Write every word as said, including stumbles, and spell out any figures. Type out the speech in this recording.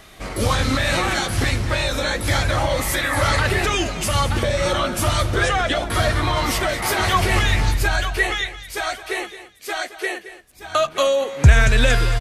One man, I got big bands and I got the whole city rockin'. I do. Drop it on drop it. Drop. Yo, baby mama straight talkin', talkin', talkin', talkin', talkin'. Uh oh, nine eleven.